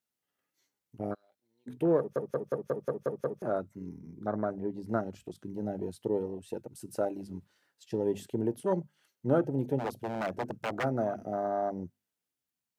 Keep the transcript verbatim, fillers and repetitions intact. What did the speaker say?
А, никто, а, м, нормальные люди знают, что Скандинавия строила у себя там социализм с человеческим лицом, но этого никто не воспринимает. Это поганая, ам,